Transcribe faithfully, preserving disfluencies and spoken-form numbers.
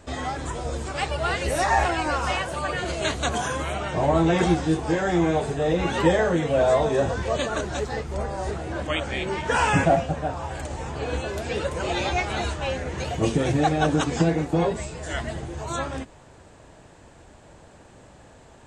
Our ladies did very well today. Very well, yeah. Quite Okay, hang on for the second, folks.